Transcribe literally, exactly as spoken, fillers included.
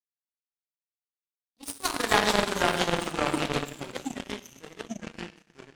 L'histoire de l'argent, de l'argent, de l'argent.